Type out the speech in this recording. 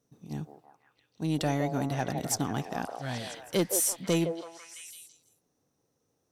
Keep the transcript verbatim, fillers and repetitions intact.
you know, when you die, you're going to heaven. It's not like that. Right. It's, they,